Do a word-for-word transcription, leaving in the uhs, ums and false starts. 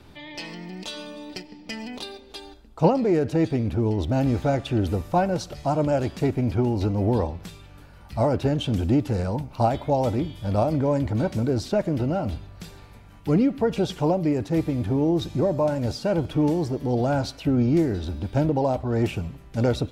Columbia Taping Tools manufactures the finest automatic taping tools in the world. Our attention to detail, high quality, and ongoing commitment is second to none. When you purchase Columbia Taping Tools, you're buying a set of tools that will last through years of dependable operation and are